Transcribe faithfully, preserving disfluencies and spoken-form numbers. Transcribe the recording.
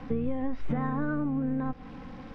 See your sound up